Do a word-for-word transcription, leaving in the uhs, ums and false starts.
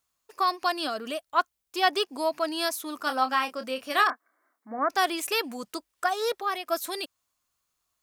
कम्पनीहरूले अत्यधिक गोपनीय शुल्क लगाएको देखेर म त रिसले भुतुक्कै परेको छु नि।